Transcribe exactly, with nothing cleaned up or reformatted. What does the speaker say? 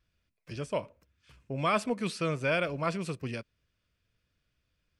Veja só. O máximo que o Suns era, o máximo que o Suns podia